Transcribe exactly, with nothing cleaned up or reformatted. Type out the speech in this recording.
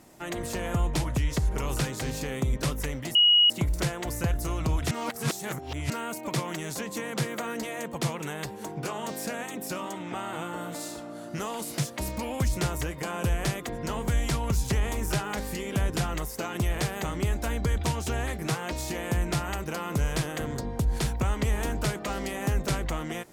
Zanim się obudzisz, rozejrzyj się i doceń bliskich twemu sercu ludzi. No chcesz się wyjść na spokojnie, życie bywa niepokorne. Doceń co masz. No spójrz na zegarek, nowy już dzień za chwilę dla nas stanie. Pamiętaj, by pożegnać się nad ranem. Pamiętaj, pamiętaj, pamiętaj.